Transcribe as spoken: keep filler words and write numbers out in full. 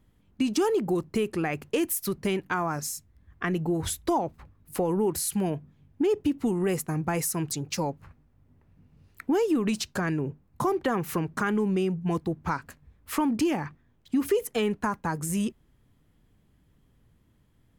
The journey go take like eight to ten hours and e go stop for road small make people rest and buy something chop. When you reach Kano, come down from Kano main motor park. From there, you fit enter taxi